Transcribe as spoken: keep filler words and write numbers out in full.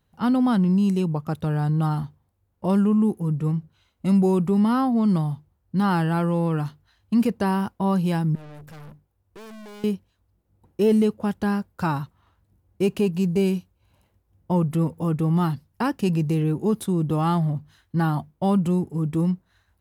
Anụmanụ niile gbakọtara n'olulu ọdụm. Mgbe ọdụm ahụ nọ na-arahụ ụra, nkịta ọhịa mere ka elekwata ka ekegide ọdụm a. A kegidere otu ụdọ ahụ na ọdụ ọdụm